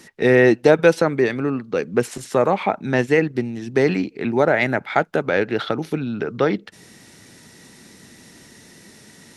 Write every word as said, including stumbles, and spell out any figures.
آه، ده مثلا بيعملوا للدايت. بس الصراحة مازال بالنسبة لي الورق عنب حتى بقى خلوف الدايت